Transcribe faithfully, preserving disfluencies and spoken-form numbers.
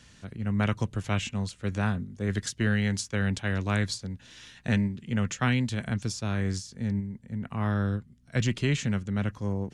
uh, you know, medical professionals for them. They've experienced their entire lives, and and you know, trying to emphasize in in our education of the medical